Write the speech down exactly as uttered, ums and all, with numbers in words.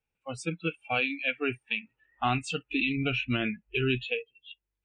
for simplifying everything," answered the Englishman, irritated.